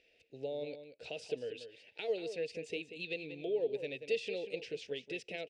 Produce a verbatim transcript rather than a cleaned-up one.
long customers. Our listeners can save even more with an additional interest rate discount